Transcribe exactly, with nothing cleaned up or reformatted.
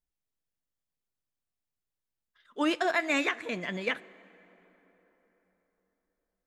อุ๊ยเอออันเนี้ยอยากเห็นอันเนี้ยอยาก